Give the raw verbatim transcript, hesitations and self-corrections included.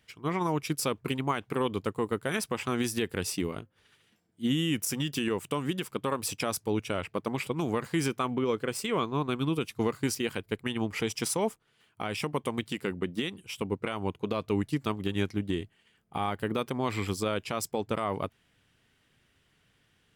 Нужно научиться принимать природу такой, как она есть, потому что она везде красивая. И ценить ее в том виде, в котором сейчас получаешь. Потому что, ну, в Архизе там было красиво, но на минуточку в Архиз ехать как минимум шесть часов, а еще потом идти как бы день, чтобы прям вот куда-то уйти там, где нет людей. А когда ты можешь за час-полтора...